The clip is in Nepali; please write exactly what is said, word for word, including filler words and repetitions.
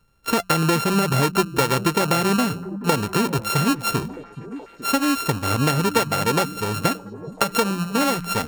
अन्वेषणमा भएको प्रगतिका बारेमा म निकै उत्साहित छु। सबै सम्भावनाहरूका बारेमा सोच्दा अचम्म लाग्छ।